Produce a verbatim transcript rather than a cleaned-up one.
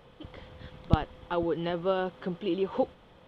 but I would never completely hook